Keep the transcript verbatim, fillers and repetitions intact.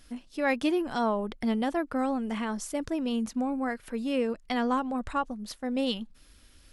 You are getting old, and another girl in the house simply means more work for you and a lot more problems for me.